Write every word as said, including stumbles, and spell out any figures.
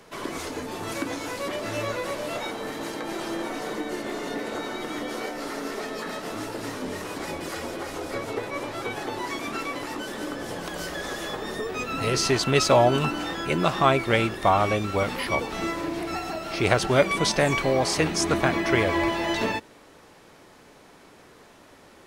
This is Miss Ong in the high-grade violin workshop. She has worked for Stentor since the factory opened.